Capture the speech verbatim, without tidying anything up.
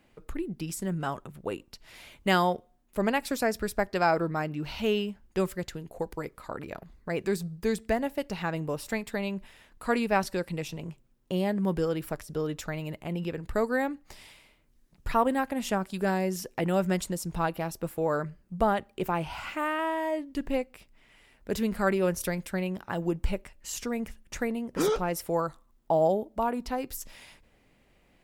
a pretty decent amount of weight. Now, from an exercise perspective, I would remind you, hey, don't forget to incorporate cardio, right? There's there's benefit to having both strength training, cardiovascular conditioning, and mobility flexibility training in any given program. Probably not going to shock you guys. I know I've mentioned this in podcasts before, but if I had to pick between cardio and strength training, I would pick strength training. This applies for all body types.